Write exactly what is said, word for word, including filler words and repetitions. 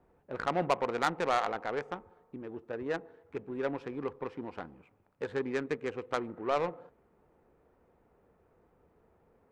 El jamón va por delante, va a la cabeza, y me gustaría que pudiéramos seguir los próximos años. Es evidente que eso está vinculado